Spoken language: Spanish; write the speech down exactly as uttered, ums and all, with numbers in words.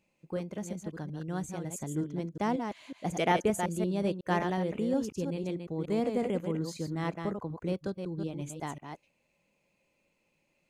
encuentras en tu camino hacia la salud mental. Las terapias en línea de Carla Berríos tienen el poder de revolucionar por completo tu bienestar.